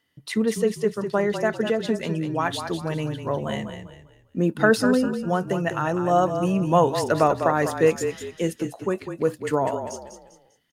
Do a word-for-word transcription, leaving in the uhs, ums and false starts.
two to six different player stat projections and you watch the winnings roll in. Me personally, one thing that I love the most about Prize Picks is the quick withdrawals.